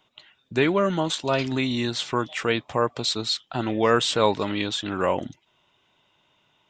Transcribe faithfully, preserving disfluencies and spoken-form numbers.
They were most likely used for trade purposes and were seldom used in Rome.